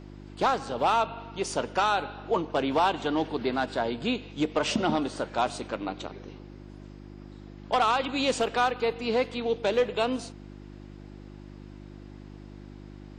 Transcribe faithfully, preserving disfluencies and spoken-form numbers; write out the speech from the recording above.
क्या जवाब ये सरकार उन परिवारजनों को देना चाहेगी? ये प्रश्न हम इस सरकार से करना चाहते हैं। और आज भी ये सरकार कहती है कि वो पैलेट गन्स